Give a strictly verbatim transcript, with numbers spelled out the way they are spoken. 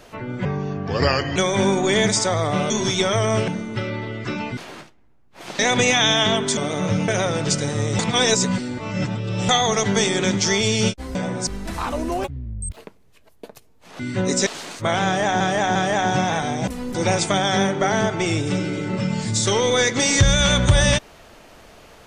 But I know where to start. Too young. Tell me I'm too young to understand. Caught up in a dream. I don't know it. They take my eye, eye, eye. So that's fine by me. So wake me up when